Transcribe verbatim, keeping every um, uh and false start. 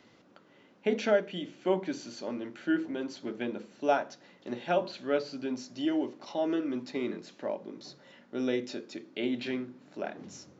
H I P focuses on improvements within the flat and helps residents deal with common maintenance problems related to aging flats.